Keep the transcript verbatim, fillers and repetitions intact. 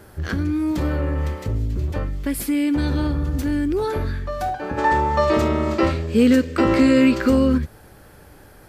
Amoureux, passer ma robe noire et le coquelicot